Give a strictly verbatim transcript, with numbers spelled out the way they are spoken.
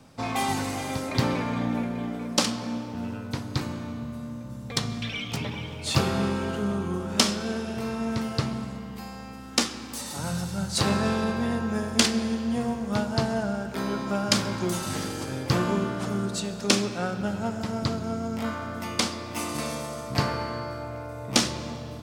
재밌는 영화를 봐도 배고프지도 않아.